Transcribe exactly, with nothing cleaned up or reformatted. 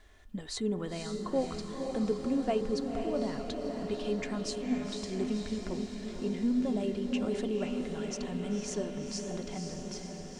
No sooner were they uncorked than the blue vapours poured out and became transformed to living people, in whom the lady joyfully recognised her many servants and attendants.